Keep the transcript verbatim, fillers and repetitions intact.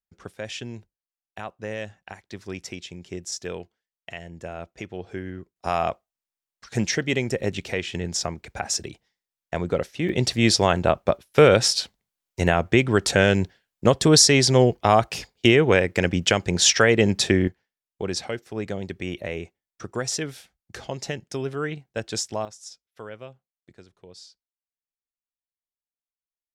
profession out there actively teaching kids still, and uh, people who are contributing to education in some capacity. And we've got a few interviews lined up. But first, in our big return, not to a seasonal arc here, we're going to be jumping straight into what is hopefully going to be a progressive content delivery that just lasts forever, because of course